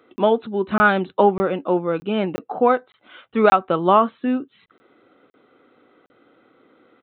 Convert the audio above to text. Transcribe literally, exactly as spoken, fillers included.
multiple times over and over again. The courts, throughout the lawsuits,